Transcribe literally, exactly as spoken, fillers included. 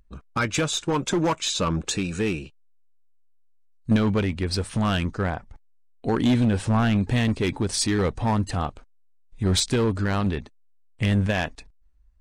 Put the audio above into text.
I just want to watch some T V. Nobody gives a flying crap. Or even a flying pancake with syrup on top. You're still grounded. And that